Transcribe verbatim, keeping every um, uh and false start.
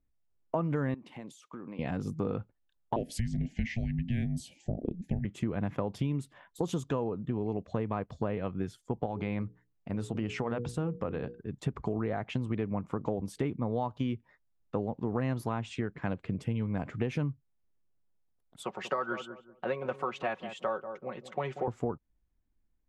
under intense scrutiny as the offseason officially begins for thirty-two N F L teams. So let's just go do a little play-by-play of this football game. And this will be a short episode, but a, a typical reactions. We did one for Golden State, Milwaukee, the, the Rams last year, kind of continuing that tradition. So for starters, I think in the first half you start, it's twenty-four fourteen.